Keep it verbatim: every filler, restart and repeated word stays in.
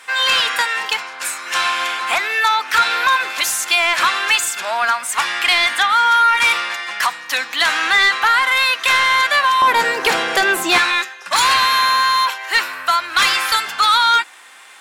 Liten gutt, ennå kan man huske ham i Smålands vakre daler. Katturt Lønneberget, det var den guttens hjem.